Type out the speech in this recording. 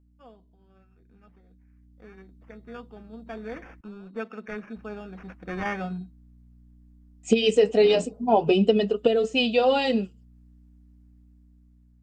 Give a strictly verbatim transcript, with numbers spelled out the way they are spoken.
o por, no sé, eh, sentido común tal vez, y yo creo que ahí sí fue donde se estrellaron. Sí, se estrelló así como veinte metros, pero sí, yo en